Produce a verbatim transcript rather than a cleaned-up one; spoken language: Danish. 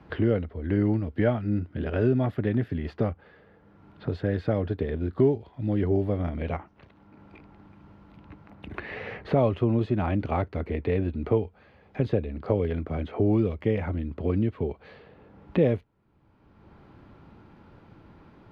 Kløerne på løven og bjørnen ville redde mig for denne filister. Så sagde Saul til David, gå, og må Jehova være med dig. Saul tog nu sin egen dragt og gav David den på. Han satte en kobberhjelm på hans hoved og gav ham en brynje på. Derefter